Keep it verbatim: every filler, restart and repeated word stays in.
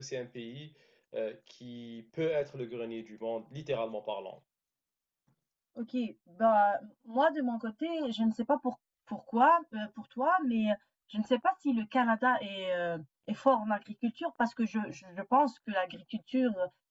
c'est un pays euh, qui peut être le grenier du monde, littéralement parlant. Ok, bah moi de mon côté, je ne sais pas pour, pourquoi euh, pour toi, mais je ne sais pas si le Canada est, euh, est fort en agriculture parce que je, je, je pense que l'agriculture